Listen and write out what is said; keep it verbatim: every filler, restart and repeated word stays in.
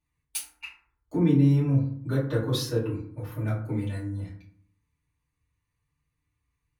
kkumi n'emu gattako ssatu ofuna kkumi na nnya.